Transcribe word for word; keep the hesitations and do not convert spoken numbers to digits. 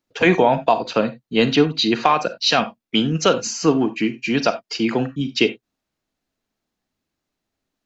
推广保存、研究及发展向民政事务局局长提供意见。